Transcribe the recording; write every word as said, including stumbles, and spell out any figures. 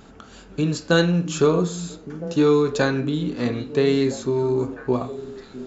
Winston Choos Thio Chan Bee and Tay Seow Huah